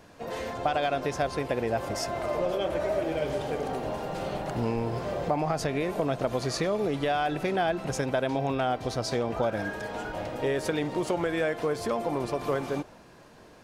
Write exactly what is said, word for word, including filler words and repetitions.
para garantizar su integridad física. Adelante, ¿qué pedirá el Ministerio? Mm, vamos a seguir con nuestra posición y ya al final presentaremos una acusación coherente. Eh, se le impuso medida de cohesión, como nosotros entendemos.